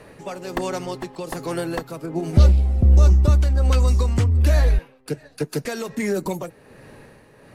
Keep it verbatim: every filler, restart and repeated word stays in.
Un par de horas, moto y corsa con el escape, boom, boom. Todos tenemos algo en común. ¿Qué? ¿Qué, qué, qué lo pide, compa?